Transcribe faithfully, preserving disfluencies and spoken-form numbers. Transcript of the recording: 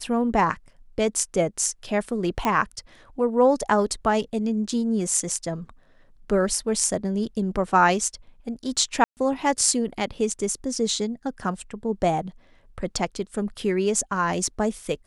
thrown back, bedsteads carefully packed, were rolled out by an ingenious system. Berths were suddenly improvised, and each traveler had soon at his disposition a comfortable bed, protected from curious eyes by thick